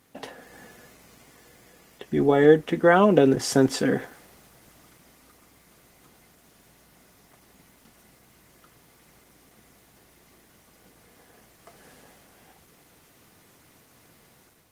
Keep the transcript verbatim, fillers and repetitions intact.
to be wired to ground on this sensor.